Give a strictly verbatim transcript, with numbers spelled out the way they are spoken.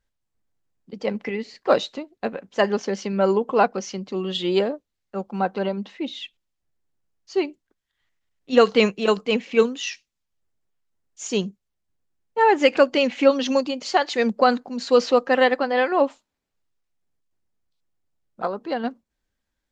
De Tom Cruise, gosto. Apesar de ele ser assim maluco lá com a cientologia, ele como ator é muito fixe. Sim. E ele tem, ele tem filmes, sim. Não, a dizer que ele tem filmes muito interessantes, mesmo quando começou a sua carreira quando era novo. Vale a pena.